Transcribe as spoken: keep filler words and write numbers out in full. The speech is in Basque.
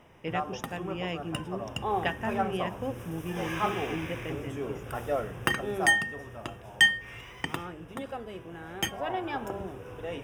erakustaldia egin du Kataluniako mugimendu independentista. 아, 이준혁 감독이구나. 그 사람이야 뭐.